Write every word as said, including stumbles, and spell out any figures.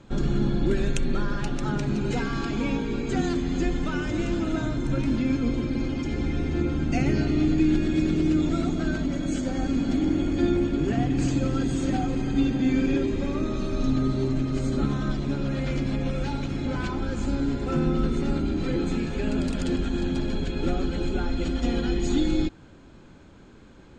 With my undying, death-defying love for you, envy will hurt itself. Let yourself be beautiful, sparkling of flowers and pearls and pretty girls. Love is like an energy.